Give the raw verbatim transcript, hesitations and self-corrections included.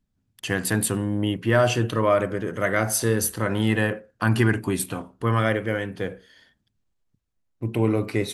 Cioè, nel senso, mi piace trovare per ragazze straniere anche per questo. Poi magari ovviamente tutto quello che